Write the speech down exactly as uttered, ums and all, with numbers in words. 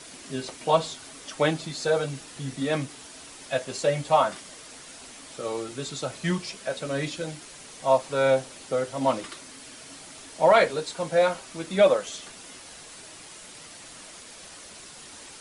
is plus twenty-seven p p m at the same time. So this is a huge attenuation of the third harmonic. Alright, let's compare with the others.